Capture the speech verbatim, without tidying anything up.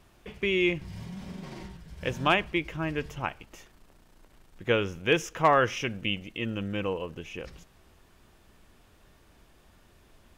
Be, it might be kind of tight. Because this car should be in the middle of the ships.